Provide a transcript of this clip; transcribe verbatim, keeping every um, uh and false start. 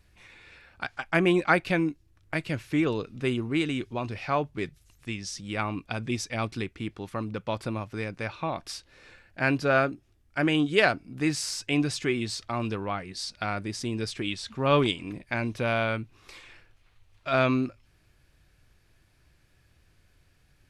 I, I mean, I can I can feel they really want to help with these young, uh, these elderly people from the bottom of their, their hearts. And uh, I mean, yeah, this industry is on the rise. Uh, this industry is growing. And uh, um,